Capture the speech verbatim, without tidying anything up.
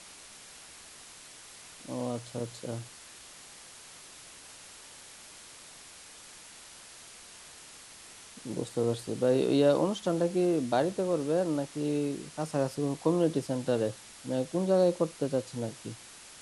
ও আচ্ছা, আচ্ছা। বুঝতে পারছি ভাই। ইয়া অনুষ্ঠানটা কি বাড়িতে করবেন নাকি কাছাকাছি কোনো কমিউনিটি সেন্টারে, মানে কোন জায়গায় করতে চাচ্ছেন আর কি?